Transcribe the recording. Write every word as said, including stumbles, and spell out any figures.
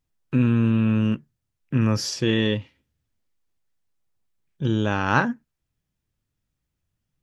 Mm, no sé. ¿La A?